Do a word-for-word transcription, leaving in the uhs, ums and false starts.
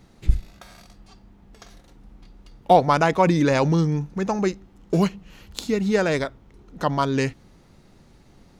ออกมาได้ก็ดีแล้วมึงไม่ต้องไปโอ๊ยเครียดเหี้ยอะไรกับกับมันเลย